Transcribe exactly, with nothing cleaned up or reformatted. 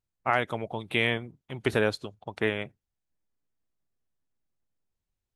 A ver, como con quién empezarías tú, con qué.